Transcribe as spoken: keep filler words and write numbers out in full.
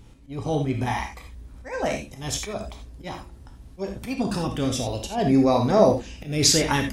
you hold me back. Really? And that's good. Yeah. People come up to us all the time, you well know, and they say, I'm